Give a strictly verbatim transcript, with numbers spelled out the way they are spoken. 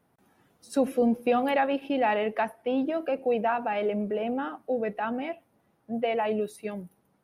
Su función era vigilar el castillo que cuidaba el emblema V-Tamer de la ilusión.